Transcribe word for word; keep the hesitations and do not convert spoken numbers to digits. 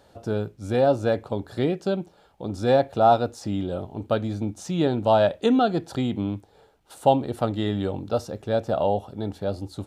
Sehr, sehr konkrete und sehr klare Ziele. Und bei diesen Zielen war er immer getrieben vom Evangelium. Das erklärt er auch in den Versen zuvor.